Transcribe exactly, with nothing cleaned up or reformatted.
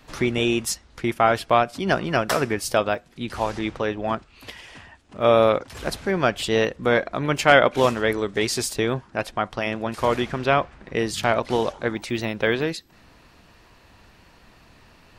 pre-nades, pre-fire spots, you know, you know, the other good stuff that you Call of Duty players want. Uh, that's pretty much it. But I'm gonna try to upload on a regular basis too. That's my plan when Call of Duty comes out, is try to upload every Tuesday and Thursdays.